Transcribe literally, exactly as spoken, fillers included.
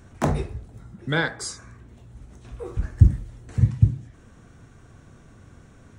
Max.